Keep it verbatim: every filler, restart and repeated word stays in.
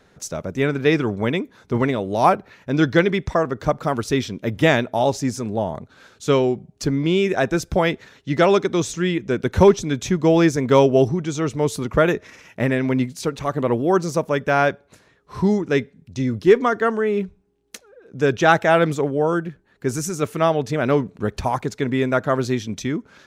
stuff. At the end of the day, they're winning. They're winning a lot, and they're going to be part of a cup conversation again all season long. So to me, at this point, you got to look at those three, the, the coach and the two goalies, and go, well, who deserves most of the credit? And then when you start talking about awards and stuff like that, who, like, do you give Montgomery the Jack Adams Award? Because this is a phenomenal team. I know Rick Tocchet's going to be in that conversation too.